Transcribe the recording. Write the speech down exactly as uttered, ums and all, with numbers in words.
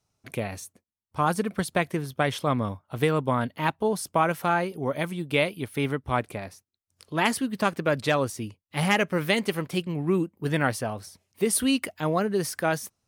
Podcast. Positive Perspectives by Shlomo, available on Apple, Spotify, wherever you get your favorite podcast. Last week we talked about jealousy and how to prevent it from taking root within ourselves. This week I wanted to discuss